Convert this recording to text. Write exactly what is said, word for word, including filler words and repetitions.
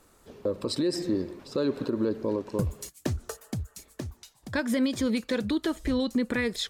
Впоследствии стали употреблять молоко. Как заметил Виктор Дутов, пилотный проект